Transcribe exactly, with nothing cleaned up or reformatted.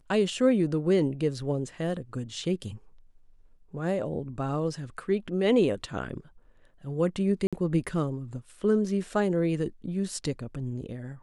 I assure you the wind gives one's head a good shaking. My old boughs have creaked many a time, and what do you think will become of the flimsy finery that you stick up in the air?